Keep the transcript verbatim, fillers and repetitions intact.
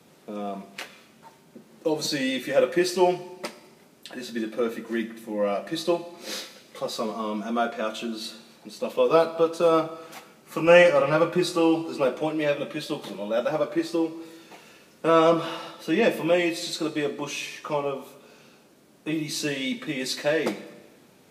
Um, obviously, if you had a pistol, this would be the perfect rig for a pistol, plus some um, ammo pouches and stuff like that. But uh, for me, I don't have a pistol. There's no point in me having a pistol because I'm not allowed to have a pistol. Um, so yeah, for me, it's just going to be a bush kind of E D C P S K